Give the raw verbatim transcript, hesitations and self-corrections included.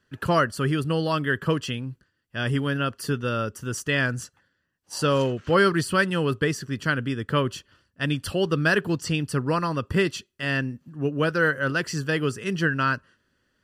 card, so he was no longer coaching. Uh, he went up to the to the stands. So Pollo Briseño was basically trying to be the coach, and he told the medical team to run on the pitch, and whether Alexis Vega was injured or not,